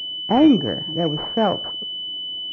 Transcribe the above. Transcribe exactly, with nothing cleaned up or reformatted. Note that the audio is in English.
anger that was felt